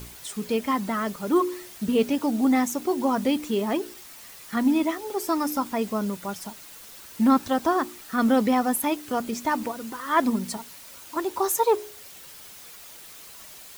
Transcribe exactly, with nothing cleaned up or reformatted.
छुटेका दागहरू भेटेको गुनासो पो गर्दै थिए है। हामीले राम्रोसँग सफाई गर्नुपर्छ, नत्र त हाम्रो व्यावसायिक प्रतिष्ठा बर्बाद हुन्छ। अनि कसरी